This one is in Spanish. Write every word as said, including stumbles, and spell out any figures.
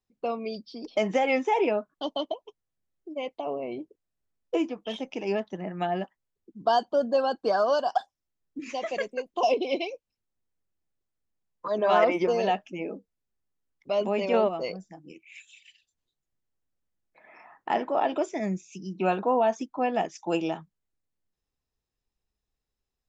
Tomichi. ¿En serio, en serio? Neta, güey. Ay, yo pensé que la iba a tener mala. Vatos de bateadora. Ya, pero sí está bien. Bueno, va Madre, yo me usted. la creo. Va Voy usted, va yo, usted. vamos a ver. Algo, algo sencillo, algo básico de la escuela.